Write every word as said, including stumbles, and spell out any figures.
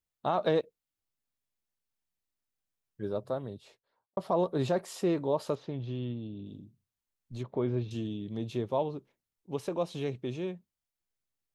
Ah, é, exatamente. Mas fala- Já que você gosta assim de, de coisas de medieval, você gosta de R P G?